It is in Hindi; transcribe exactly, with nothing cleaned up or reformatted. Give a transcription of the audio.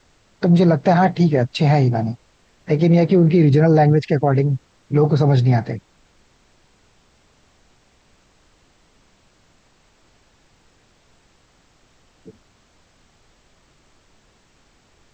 तो मुझे लगता है हाँ ठीक है, अच्छे हैं ये गाने, लेकिन यह कि उनकी रीजनल लैंग्वेज के अकॉर्डिंग लोगों को समझ नहीं आते.